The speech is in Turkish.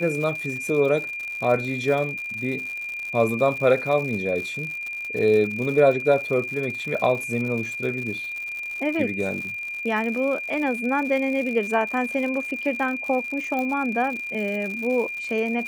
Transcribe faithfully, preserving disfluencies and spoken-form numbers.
en azından fiziksel olarak harcayacağın bir fazladan para kalmayacağı için e, bunu birazcık daha törpülemek için bir alt zemin oluşturabilir gibi Evet. geldi. Yani bu en azından denenebilir. Zaten senin bu fikirden korkmuş olman da e, bu şeye ne